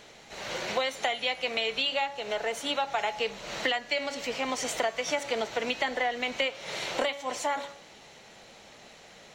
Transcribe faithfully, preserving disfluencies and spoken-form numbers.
el día que me diga, que me reciba, para que planteemos y fijemos estrategias que nos permitan realmente reforzar